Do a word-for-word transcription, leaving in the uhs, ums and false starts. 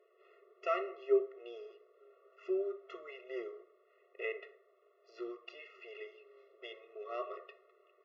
Tan Yeok Nee, Foo Tui Liew, and Zulkifli bin Muhammad.